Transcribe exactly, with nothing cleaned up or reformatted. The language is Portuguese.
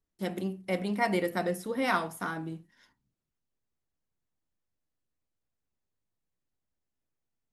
É, brin é brincadeira, sabe? É surreal, sabe?